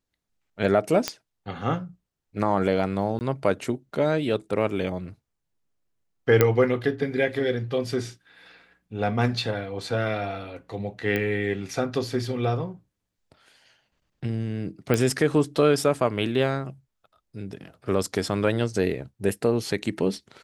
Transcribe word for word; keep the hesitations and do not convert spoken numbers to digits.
¿El Atlas? Ajá. No, le ganó uno a Pachuca y otro a León. Pero bueno, ¿qué tendría que ver entonces la mancha? O sea, como que el Santos se hizo a un lado. Mm, pues es que justo esa familia, de- los que son dueños de, de estos equipos,